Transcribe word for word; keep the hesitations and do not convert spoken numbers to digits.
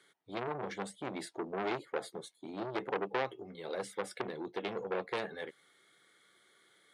Jinou možností výzkumu jejich vlastností je produkovat uměle svazky neutrin o velké energii.